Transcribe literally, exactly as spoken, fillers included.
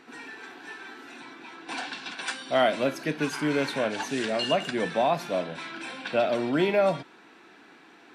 Alright, let's get this through this one and see. I would like to do a boss level. The arena